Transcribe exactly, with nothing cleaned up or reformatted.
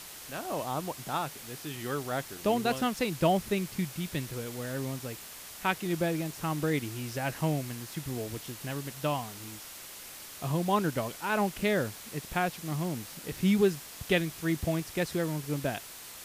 No, I'm Doc. This is your record. Don't. You that's want... what I'm saying. Don't think too deep into it, where everyone's like, "How can you bet against Tom Brady? He's at home in the Super Bowl, which has never been done. He's a home underdog." I don't care. It's Patrick Mahomes. If he was getting three points, guess who everyone's going to bet?